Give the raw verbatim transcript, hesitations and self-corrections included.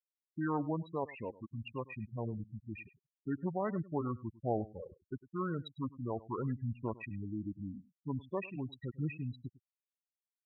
They are a one-stop shop for construction talent acquisition. They provide employers with qualified, experienced personnel for any construction-related needs, from specialist technicians to